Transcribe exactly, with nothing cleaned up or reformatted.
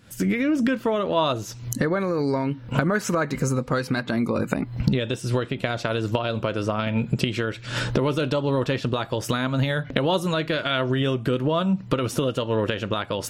It was good for what it was. It went a little long. I mostly liked it because of the post-match angle, I think. Yeah, this is where Kakashi had his Violent by Design t-shirt. There was a double rotation Black Hole Slam in here. It wasn't like a, a real good one, but it was still a double rotation Black Hole Slam.